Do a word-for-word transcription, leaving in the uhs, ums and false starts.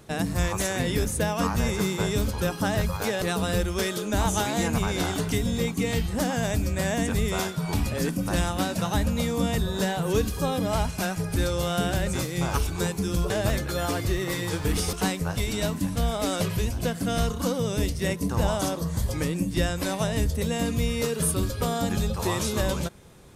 هنا يسعدي يوم تحقق شعر والمعاني الكل قد هناني التعب عني ولا والفرح احتواني احمد واقوى عجيب حقي يفخر بالتخرج اكثر من جامعة الامير سلطان التلم.